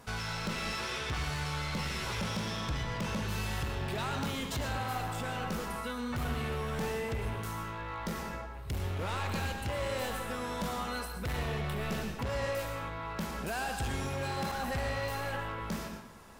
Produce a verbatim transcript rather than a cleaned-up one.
Got me a job trying to put some money away. I got debts, no honest man can pay. I drew what I had,